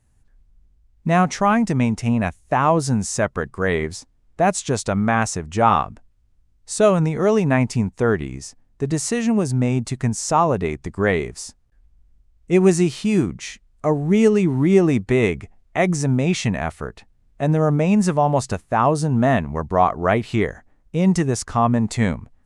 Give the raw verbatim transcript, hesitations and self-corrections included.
Now, trying to maintain a thousand separate graves, that's just a massive job. So in the early nineteen thirties, the decision was made to consolidate the graves. It was a huge, a really, really big exhumation effort, and the remains of almost a thousand men were brought right here, into this common tomb,